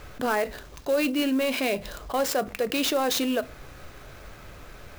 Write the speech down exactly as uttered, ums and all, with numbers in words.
भायर कोई दिल में है हो सप्तकी शो आशिल्लो.